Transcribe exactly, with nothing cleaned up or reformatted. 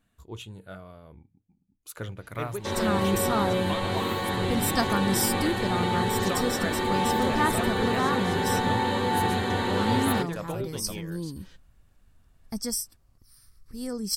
очень, э, скажем так, разные. I just really